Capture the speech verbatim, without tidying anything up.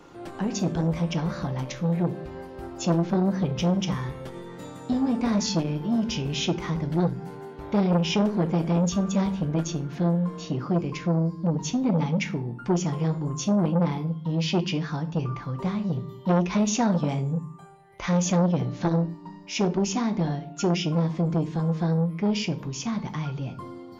而且帮他找好了出路。秦风很挣扎，因为大学一直是他的梦。但生活在单亲家庭的秦风体会得出母亲的难处，不想让母亲为难，于是只好点头答应。离开校园，他乡远方，舍不下的就是那份对芳芳割舍不下的爱恋。